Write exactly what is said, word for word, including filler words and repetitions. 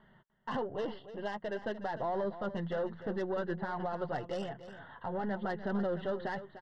I wish that I could have took back all those fucking jokes, because it was a time where I was like, damn, I wonder if like some of those jokes I